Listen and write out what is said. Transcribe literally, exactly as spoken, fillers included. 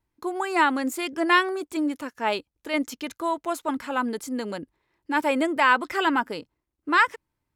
आंखौ मैया मोनसे गोनां मिटिंनि थाखाय ट्रेन टिकेटखौ पस्टप'न खालामनो थिन्दोंमोन, नाथाय नों दाबो खालामाखै। मा